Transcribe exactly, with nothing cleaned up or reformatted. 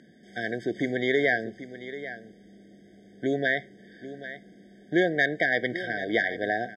อ่านหนังสือพิมพ์วันนี้หรือยังพิมพ์วันนี้หรือยังรู้ไหมรู้ไหมเรื่องนั้นกลายเป็นข่าวใหญ่ไปแล้ว